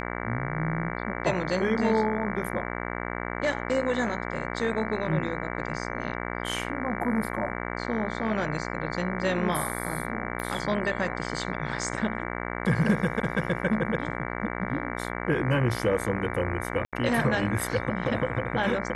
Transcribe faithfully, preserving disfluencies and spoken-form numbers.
でも全然。英語ですか？いや、英語じゃなくて中国語の留学ですね。中国ですか？そう、そうなんですけど、全然まあ、あの、遊んで帰ってきてしまいました。え、何して遊んでたんですか？聞いてもいいですか？あの、普